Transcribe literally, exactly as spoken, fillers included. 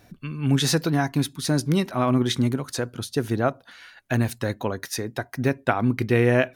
může se to nějakým způsobem změnit, ale ono, když někdo chce prostě vydat N F T kolekci, tak jde tam, kde je